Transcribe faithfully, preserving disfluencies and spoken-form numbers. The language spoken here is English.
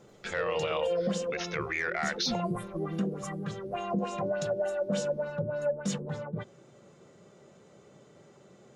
parallel with the rear axle.